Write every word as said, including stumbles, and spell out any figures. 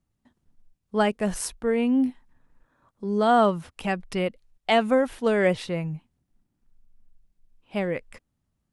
Like a spring, love kept it ever flourishing. Herrick.